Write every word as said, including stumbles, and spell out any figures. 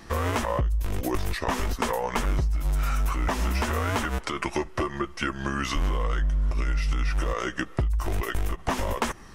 West Charles Laune ist richtig geil, gibt es Rüppe mit Gemüseteig. Richtig geil, gibt es korrekte Braten.